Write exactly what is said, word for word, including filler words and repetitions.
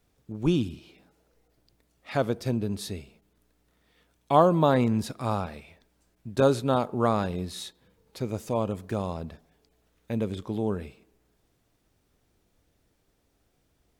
We have a tendency. Our mind's eye does not rise to the thought of God and of His glory.